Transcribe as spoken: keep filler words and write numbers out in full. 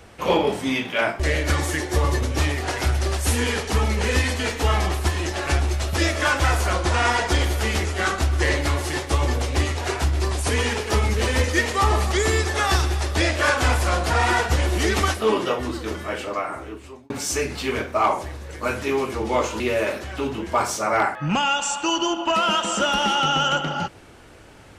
Como fica? Quem não se comunica, se comunique como fica. Fica na saudade, fica. Quem não se comunica, se comunique como fica. Fica na saudade, fica. Toda música me faz chorar. Eu sou muito sentimental. Mas tem onde eu gosto e é Tudo Passará. Mas tudo passa.